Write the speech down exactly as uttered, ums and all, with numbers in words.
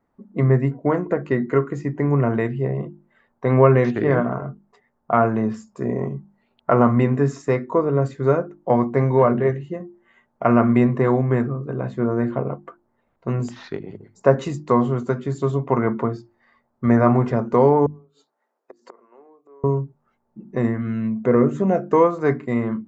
Y me di cuenta que creo que sí tengo una alergia, ¿eh? Tengo Sí, alergia al, este, al ambiente seco de la ciudad o tengo alergia al ambiente húmedo de la ciudad de Jalapa. Entonces, sí. está chistoso, está chistoso porque pues me da mucha tos, estornudo, em, pero es una tos de que